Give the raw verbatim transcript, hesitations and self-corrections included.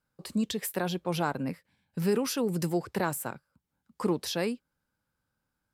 Ochotniczych Straży Pożarnych wyruszył w dwóch trasach – krótszej